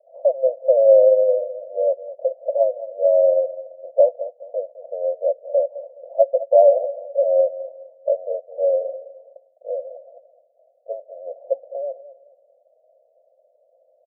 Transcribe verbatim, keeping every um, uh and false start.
Some of uh, the uh, piece on the uh, resultant tweet uh, that uh, had the bold uh, and that uh, uh, maybe uh, simple.